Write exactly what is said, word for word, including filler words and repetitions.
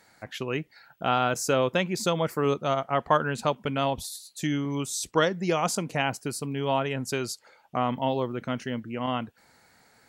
actually. Uh, so thank you so much for uh, our partners helping us to spread the Awesome Cast to some new audiences um, all over the country and beyond.